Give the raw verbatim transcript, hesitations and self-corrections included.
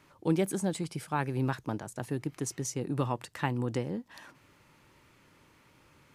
Und jetzt ist natürlich die Frage, wie macht man das? Dafür gibt es bisher überhaupt kein Modell.